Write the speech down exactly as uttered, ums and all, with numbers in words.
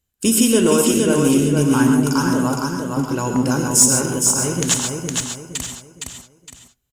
Wie viele Leute übernehmen die Meinung anderer und glauben dann, es sei ihre eigene.